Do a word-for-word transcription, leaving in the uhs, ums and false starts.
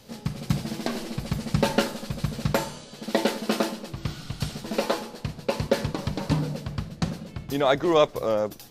You know, I grew up uh,